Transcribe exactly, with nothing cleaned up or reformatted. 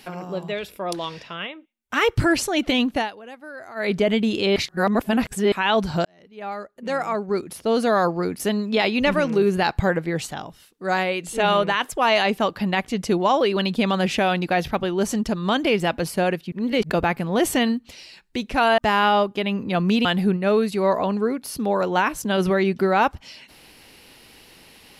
haven't oh. lived there for a long time. I personally think that whatever our identity is from our childhood, yeah, there are roots. Those are our roots. And yeah, you never mm-hmm. lose that part of yourself, right? So mm-hmm. that's why I felt connected to Wally when he came on the show. And you guys probably listened to Monday's episode if you need to go back and listen, because about getting, you know, meeting someone who knows your own roots more or less, knows where you grew up.